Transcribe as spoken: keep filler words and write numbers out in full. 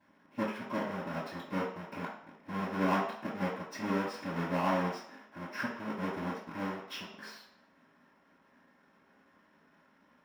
What forgotten about his broken cap, nor the light that make a tear still arise and trickle over his pale cheeks.